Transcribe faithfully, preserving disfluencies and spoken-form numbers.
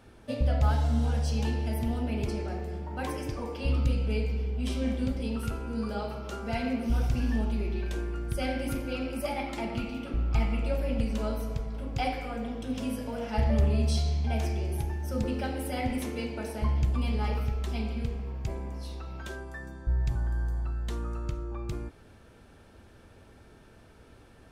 Make the path more achieving as more manageable. But it's okay to take breaks. You should do things you love when you do not feel motivated. Self-discipline is an ability, to, ability of individuals to act according to his or her knowledge and experience. So become a self-disciplined person in a life. Thank you.